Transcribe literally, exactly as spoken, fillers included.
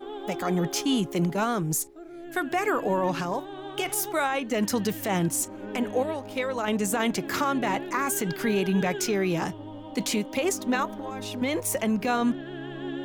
like on your teeth and gums. For better oral health, get Spry Dental Defense, an oral care line designed to combat acid-creating bacteria. The toothpaste, mouthwash, mints, and gum